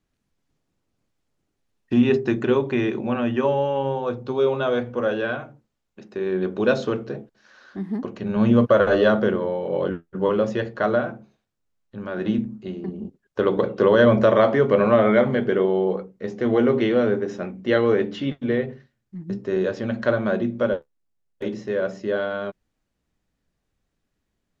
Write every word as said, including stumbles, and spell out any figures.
Sí, este, creo que, bueno, yo estuve una vez por allá, este, de pura suerte, Ujú, porque no iba para allá, pero el vuelo hacía escala en Madrid ujú, y te lo, cu- te lo voy a contar rápido para no alargarme, pero este vuelo que iba desde Santiago de Chile, ujú. este, hacía una escala en Madrid para irse hacia